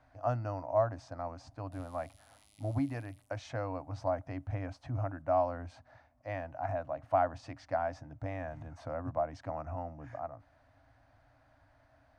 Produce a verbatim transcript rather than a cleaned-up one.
unknown artists, and I was still doing like, when we did a, a show, it was like they pay us two hundred dollars, and I had like five or six guys in the band, and so everybody's going home with, I don't